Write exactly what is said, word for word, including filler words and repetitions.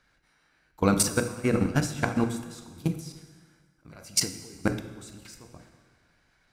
Kolem sebe jenom les, žádnou stezku, nic. Vrací se vývoj metru po svých stopách.